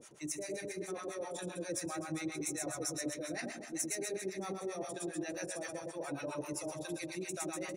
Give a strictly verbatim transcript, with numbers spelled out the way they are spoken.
इसके आगे फिर आपको ऑप्शन मिल जाएगा स्मार्ट में इसे आपको सेलेक्ट करना है। इसके आगे फिर आपको ऑप्शन मिल जाएगा स्वाइप अप टू अनलॉक, इस ऑप्शन के लिए सामने